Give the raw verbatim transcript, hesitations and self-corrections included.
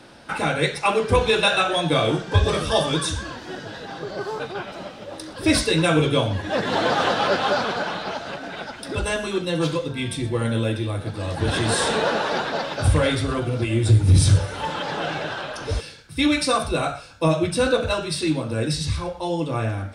Okay, I would probably have let that one go, but would have hovered. Fisting, that would have gone. But then we would never have got the beauty of wearing a lady like a glove, which is a phrase we're all going to be using this week. A few weeks after that, uh, we turned up at L B C one day. This is how old I am.